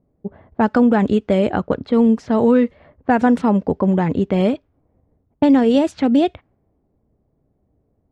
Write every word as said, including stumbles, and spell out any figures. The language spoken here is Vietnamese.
và Công đoàn Y tế ở quận Chung, Seoul và văn phòng của Công đoàn Y tế. en i ét cho biết